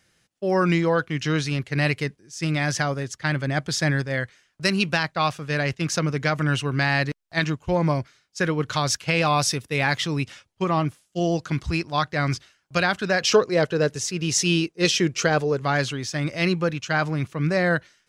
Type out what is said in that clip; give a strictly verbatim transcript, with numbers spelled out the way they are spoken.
or New York, New Jersey, and Connecticut, seeing as how it's kind of an epicenter there. Then he backed off of it. I think some of the governors were mad. Andrew Cuomo said it would cause chaos if they actually put on full, complete lockdowns. But after that, shortly after that, the C D C issued travel advisories saying anybody traveling from there